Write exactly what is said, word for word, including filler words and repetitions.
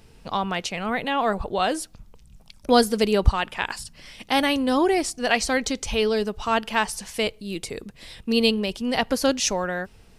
on my channel right now, or was, was the video podcast. And I noticed that I started to tailor the podcast to fit YouTube, meaning making the episode shorter,